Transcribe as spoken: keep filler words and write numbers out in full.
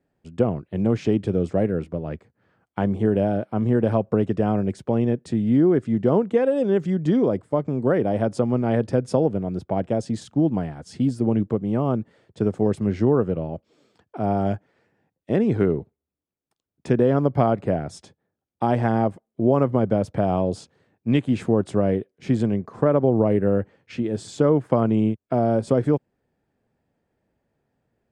don't. And no shade to those writers, but like, I'm here to I'm here to help break it down and explain it to you if you don't get it, and if you do, like, fucking great. I had someone, I had Ted Sullivan on this podcast. He schooled my ass. He's the one who put me on to the force majeure of it all. Uh, anywho, today on the podcast, I have one of my best pals, Nikki Schwartzwright. She's an incredible writer. She is so funny. Uh, so I feel